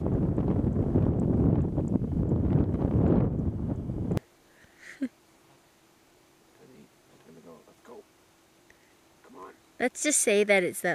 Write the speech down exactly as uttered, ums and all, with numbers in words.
Let's just say that it's that